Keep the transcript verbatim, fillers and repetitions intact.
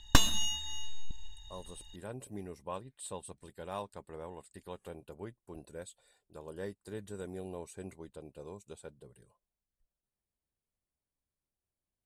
Als aspirants minusvàlids se'ls aplicarà el que preveu l'article trenta-vuit punt tres de la Llei tretze de mil nou-cents vuitanta-dos de set d'abril.